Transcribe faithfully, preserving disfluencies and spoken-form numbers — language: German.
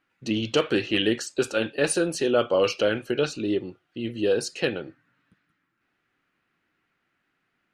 Die Doppelhelix ist ein essenzieller Baustein für das Leben, wie wir es kennen.